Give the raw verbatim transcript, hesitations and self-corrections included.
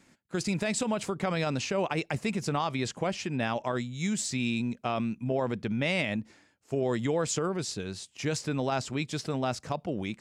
Christine, thanks so much for coming on the show. I, I think it's an obvious question now. Are you seeing um, more of a demand for your services just in the last week, just in the last couple weeks,